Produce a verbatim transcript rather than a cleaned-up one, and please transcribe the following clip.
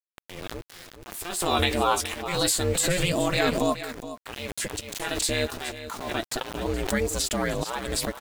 First of all, I need to ask, have you listened to the audiobook? How do you think it brings the story alive in this recording?